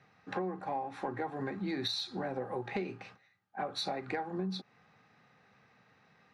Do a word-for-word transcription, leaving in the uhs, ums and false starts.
protocol for government use rather opaque. Outside governments